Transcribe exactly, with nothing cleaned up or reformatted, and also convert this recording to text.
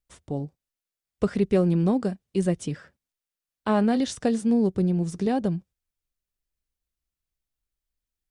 в пол. Похрипел немного и затих. А она лишь скользнула по нему взглядом